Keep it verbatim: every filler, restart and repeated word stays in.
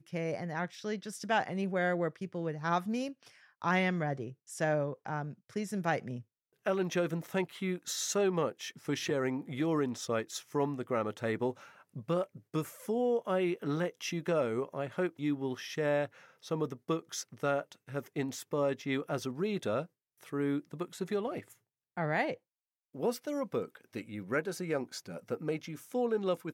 K, and actually just about anywhere where people would have me, I am ready. So um, please invite me. Ellen Jovan, thank you so much for sharing your insights from the Grammar Table. But before I let you go, I hope you will share some of the books that have inspired you as a reader through the books of your life. All right. Was there a book that you read as a youngster that made you fall in love with